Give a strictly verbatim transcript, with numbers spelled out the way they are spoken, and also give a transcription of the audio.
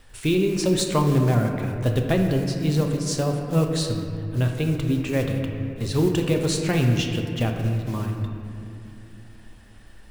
Feeling so strong in America that dependence is of itself irksome and a thing to be dreaded is altogether strange to the Japanese mind.